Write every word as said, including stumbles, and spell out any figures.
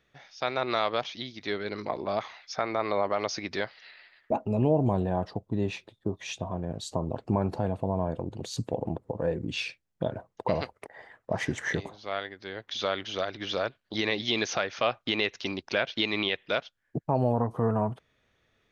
Senden ne haber? İyi gidiyor benim valla. Senden ne haber? Nasıl gidiyor? Ben de normal ya. Çok bir değişiklik yok işte hani standart. Manitayla falan ayrıldım. Spor mu spor ev iş. Yani bu kadar. Başka hiçbir şey İyi yok. güzel gidiyor. Güzel güzel güzel. Yine yeni sayfa, yeni etkinlikler, yeni niyetler. Tam olarak öyle abi.